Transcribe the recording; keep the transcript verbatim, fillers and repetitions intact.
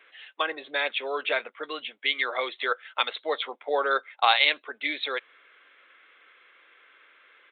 My name is Matt George. I have the privilege of being your host here. I'm a sports reporter uh, and producer at